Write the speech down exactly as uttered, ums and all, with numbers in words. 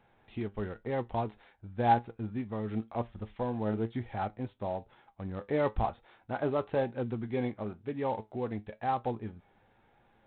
here for your AirPods, that's the version of the firmware that you have installed on your AirPods. Now, as I said at the beginning of the video, according to Apple, if